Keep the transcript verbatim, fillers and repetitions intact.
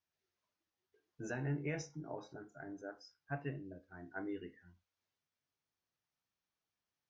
Seinen ersten Auslandseinsatz hatte er in Lateinamerika.